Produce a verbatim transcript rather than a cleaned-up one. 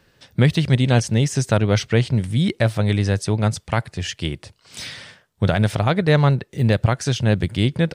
möchte ich mit Ihnen als nächstes darüber sprechen, wie Evangelisation ganz praktisch geht. Und eine Frage, der man in der Praxis schnell begegnet,